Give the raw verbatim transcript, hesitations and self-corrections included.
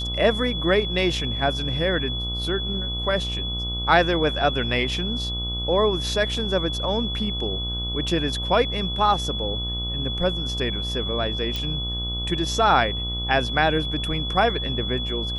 Every great nation has inherited certain questions, either with other nations or with sections of its own people, which it is quite impossible, in the present state of civilization, to decide, as matters between private individuals